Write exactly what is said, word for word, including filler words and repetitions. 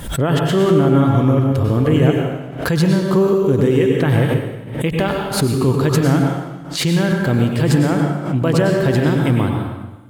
ᱨᱟᱥᱴᱨᱚ ᱱᱟᱱᱟ ᱦᱩᱱᱟᱹᱨ ᱫᱷᱚᱨᱚᱱ ᱨᱮᱭᱟᱜ ᱠᱷᱟᱡᱽᱱᱟ ᱠᱚ ᱟᱹᱫᱟᱹᱭᱮᱫ ᱛᱟᱦᱮᱸᱫ, ᱮᱴᱟᱜ ᱥᱩᱞᱠᱚ ᱠᱷᱟᱡᱽᱱᱟ, ᱪᱷᱤᱱᱟᱹᱨ ᱠᱟᱹᱢᱤ ᱠᱷᱟᱡᱽᱱᱟ, ᱵᱟᱡᱟᱨ ᱠᱷᱟᱡᱽᱱᱟ ᱮᱢᱟᱱ᱾